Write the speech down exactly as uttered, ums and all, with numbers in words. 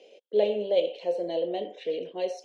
Blaine Lake has an elementary and high school.